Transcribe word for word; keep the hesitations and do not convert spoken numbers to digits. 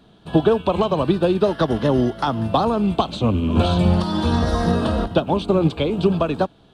Pugueu parlar de la vida i del que vulgueu amb Alan Parsons. Demostra'ns que ets un veritable...